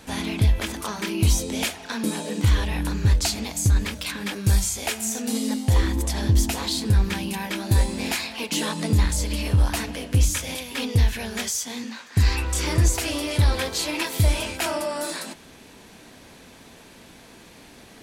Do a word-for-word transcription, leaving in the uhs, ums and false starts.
Battered it with all of your spit. I'm rubbing powder on my chin, it's on account of my zits. I'm in the bathtub, splashing on my yard while I knit. You're dropping acid here while I babysit. You never listen. Ten speed on a churn of fake gold.